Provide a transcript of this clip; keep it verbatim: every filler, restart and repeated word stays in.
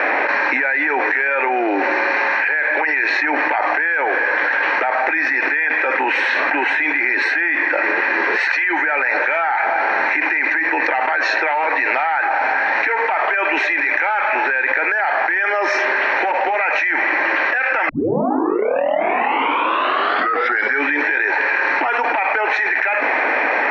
E aí eu quero reconhecer o papel da presidenta do, do Sindi Receita, Silvia Alencar, que tem feito um trabalho extraordinário, que o papel dos sindicatos, Érica, não é apenas corporativo, é também defender os interesses. Mas o papel do sindicato